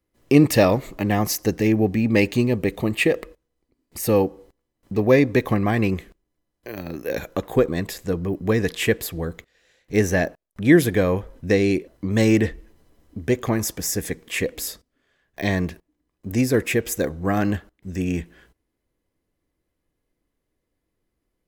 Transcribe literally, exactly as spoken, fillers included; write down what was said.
Intel announced that they will be making a Bitcoin chip. So the way Bitcoin mining uh, equipment, the way the chips work, is that years ago they made Bitcoin-specific chips. And these are chips that run the